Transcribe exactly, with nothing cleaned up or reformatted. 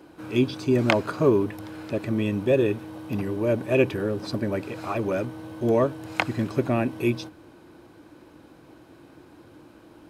H T M L code that can be embedded in your web editor, something like iWeb, or you can click on H T M L